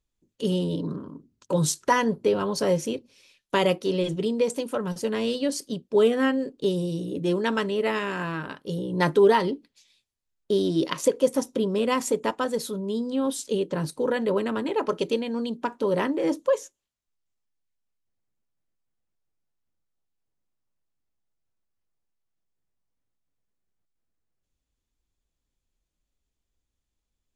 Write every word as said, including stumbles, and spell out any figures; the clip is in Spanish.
eh, constante, vamos a decir, para que les brinde esta información a ellos y puedan eh, de una manera eh, natural y hacer que estas primeras etapas de sus niños eh, transcurran de buena manera, porque tienen un impacto grande después.